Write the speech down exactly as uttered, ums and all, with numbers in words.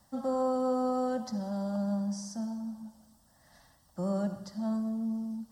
Buddhassa Buddhang